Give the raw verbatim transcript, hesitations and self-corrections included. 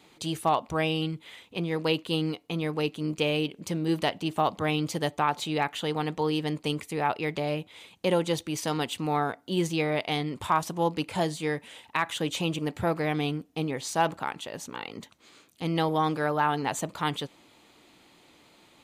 default brain in your waking in your waking day, to move that default brain to the thoughts you actually want to believe and think throughout your day, it'll just be so much more easier and possible because you're actually changing the programming in your subconscious mind and no longer allowing that subconscious